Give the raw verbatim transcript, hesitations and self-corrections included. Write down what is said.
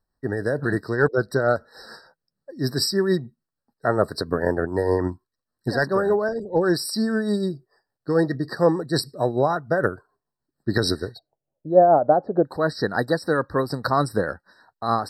You made that pretty clear. But uh, is the Siri, I don't know if it's a brand or name, is That's that going brand. away? Or is Siri going to become just a lot better because of this? Yeah, that's a good question. I guess there are pros and cons there. Uh,